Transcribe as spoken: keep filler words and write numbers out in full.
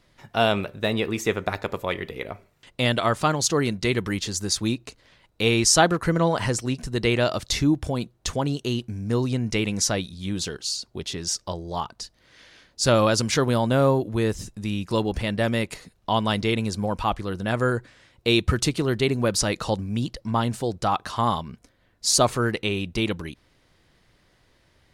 um, then you at least have a backup of all your data. And our final story in data breaches this week, a cybercriminal has leaked the data of two point two eight million dating site users, which is a lot. So as I'm sure we all know, with the global pandemic, online dating is more popular than ever. A particular dating website called meet mindful dot com suffered a data breach.